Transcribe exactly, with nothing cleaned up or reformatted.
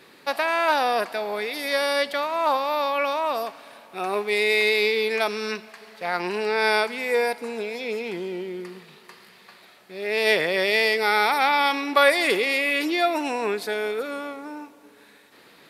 ta tội cho lo vì lầm chẳng biết ngắm bấy nhiêu sự